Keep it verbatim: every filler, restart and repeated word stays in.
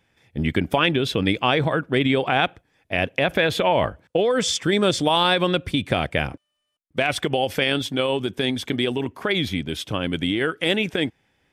And you can find us on the iHeartRadio app at F S R or stream us live on the Peacock app. Basketball fans know that things can be a little crazy this time of the year. Anything